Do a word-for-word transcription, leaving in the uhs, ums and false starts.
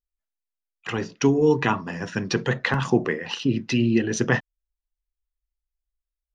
Roedd dôl Gamedd yn debycach o bell i dŷ Elisabeti.